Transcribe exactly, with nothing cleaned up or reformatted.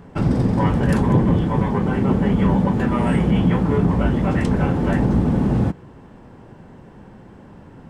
お忘れ物、落とし物ございませんよう、お手回りによくお確かめください。